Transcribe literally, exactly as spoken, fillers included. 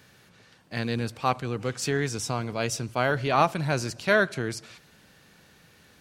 And in his popular book series, A Song of Ice and Fire, he often has his characters